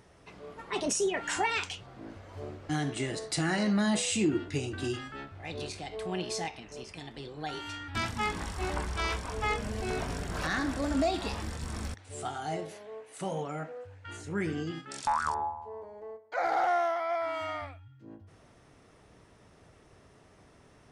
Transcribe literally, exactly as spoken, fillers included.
I can see your crack. I'm just tying my shoe, Pinky. Reggie's got twenty seconds. He's gonna be late. I'm gonna make it. Five, four, three.